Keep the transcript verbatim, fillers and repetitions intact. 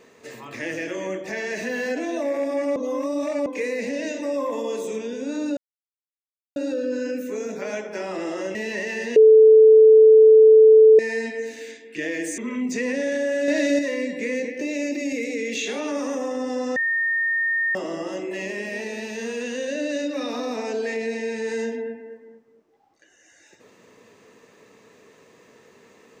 ठहरो ठहरो के वो जुल्फ हटाने कैसे समझेंगे तेरी शान वाले।